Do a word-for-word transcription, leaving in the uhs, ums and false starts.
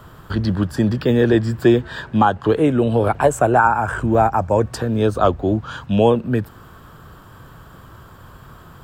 re di butsing di kenyeleditse matlo e leng hore a sala a agiwa about ten years ago mo